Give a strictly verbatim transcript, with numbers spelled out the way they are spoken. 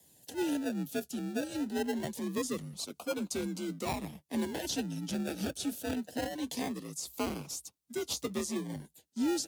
three hundred fifty million global monthly visitors, according to Indeed data, and a matching engine that helps you find quality candidates fast. Ditch the busy work. Use